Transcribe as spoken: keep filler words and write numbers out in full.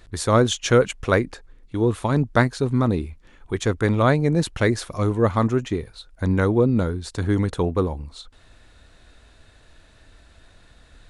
Besides church plate, you will find bags of money, which have been lying in this place for over a hundred years, and no one knows to whom it all belongs.